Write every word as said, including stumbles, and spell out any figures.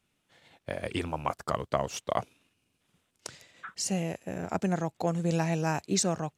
ilman matkailutaustaa. Se Apinanrokko on hyvin lähellä Isorokkoa.